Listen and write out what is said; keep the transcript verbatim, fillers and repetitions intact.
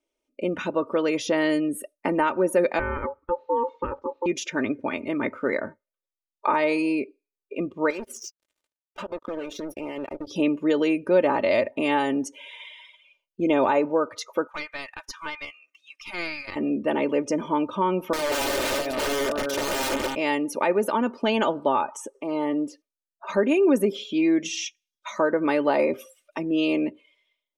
in public relations. And that was a, a huge turning point in my career. I embraced public relations and I became really good at it. And, you know, I worked for quite a bit of time in the U K, and then I lived in Hong Kong for a while. And so I was on a plane a lot, and partying was a huge part of my life. I mean,